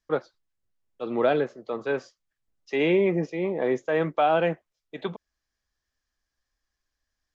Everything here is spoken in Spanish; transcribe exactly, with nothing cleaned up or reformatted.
los murales. Entonces, sí, sí, sí, ahí está bien padre. ¿Y tú